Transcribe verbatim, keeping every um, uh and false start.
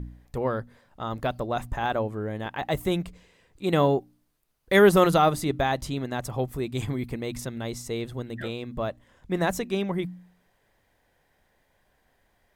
door, um, got the left pad over. And I, I think, you know, Arizona's obviously a bad team, and that's a, hopefully a game where you can make some nice saves, win the yep. game. But, I mean, that's a game where he